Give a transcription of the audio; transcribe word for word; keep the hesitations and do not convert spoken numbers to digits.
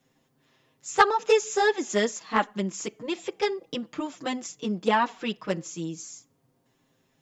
Some of these services have been significant improvements in their frequencies.